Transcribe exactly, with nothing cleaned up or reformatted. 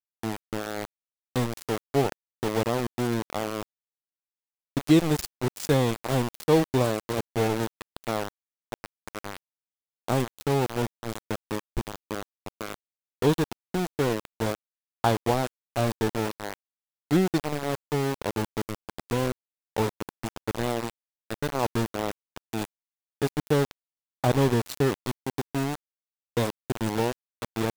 and so forth. So what I really, I begin this with saying, I'm so glad that there is a child. I'm so emotionally connected. Those are the two shows that I watch as they go on. Reading on an episode, or they go into bed, or the finale, and then I'll bring on the just because I know there's certain intricacies that can be lost in the